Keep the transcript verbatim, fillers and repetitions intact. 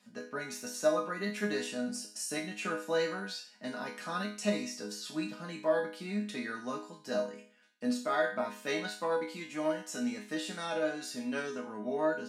that brings the celebrated traditions, signature flavors, and iconic taste of Sweet Honey Barbecue to your local deli. Inspired by famous barbecue joints and the aficionados who know the reward is